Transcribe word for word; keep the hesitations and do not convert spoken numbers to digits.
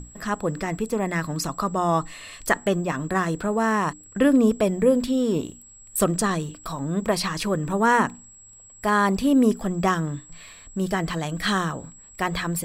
นะคะผลการพิจารณาของสคบจะเป็นอย่างไรเพราะว่าเรื่องนี้เป็นเรื่องที่สนใจของประชาชนเพราะว่าการที่มีคนดังมีการแถลงข่าวการทำ